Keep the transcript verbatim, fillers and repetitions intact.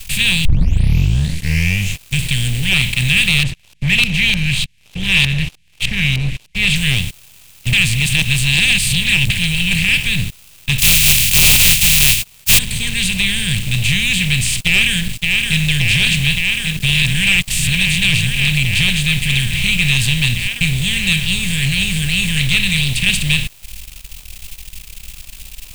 Phil is the Third Reich, and that is many Jews fled to Israel. Because he said, this is us, look at what would happen. The corners of the earth, the Jews have been scattered in their judgment by Nebuchadnezzar when he judged them for their paganism, and he warned them over and over and over again in the Old Testament.